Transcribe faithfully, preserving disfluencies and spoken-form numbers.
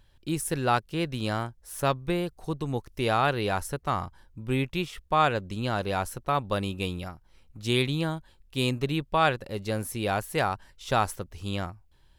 इस लाके दियां सब्भै खुदमख्तयार रियासतां ब्रिटिश भारत दियां रियासतां बनी गेइयां, जेह्‌ड़ियां केंद्री भारत एजैंसी आसेआ शासत हियां।